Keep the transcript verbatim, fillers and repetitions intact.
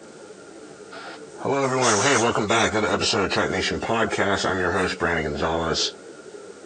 Hello everyone, hey, welcome back to another episode of Trek Nation Podcast. I'm your host, Brandon Gonzalez.